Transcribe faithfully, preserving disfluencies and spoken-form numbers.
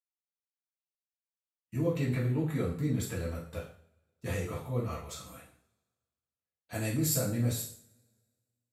Joakim kävi lukion pinnistelemättä ja heikahkoin arvosanoin. Hän ei missään nimessä